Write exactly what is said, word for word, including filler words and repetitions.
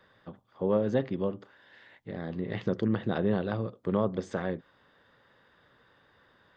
طب هو ذكي برضه. يعني احنا طول ما احنا قاعدين على القهوة بنقعد بالساعات.